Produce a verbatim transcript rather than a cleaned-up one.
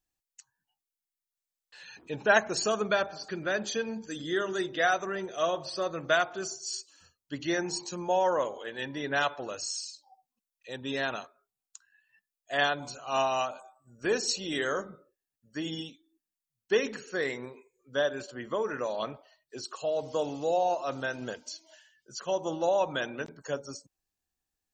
In fact, the Southern Baptist Convention, the yearly gathering of Southern Baptists, begins tomorrow in Indianapolis, Indiana. And uh this year, the big thing that is to be voted on is called the Law Amendment. It's called the Law Amendment because it's